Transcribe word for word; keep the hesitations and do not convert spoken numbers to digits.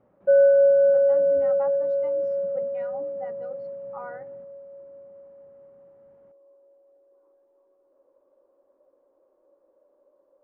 But those who know about such things would know that those are